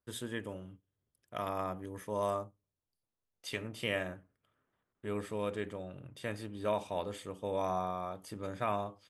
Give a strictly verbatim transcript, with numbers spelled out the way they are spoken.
就是这种啊、比如说晴天，比如说这种天气比较好的时候啊，基本上。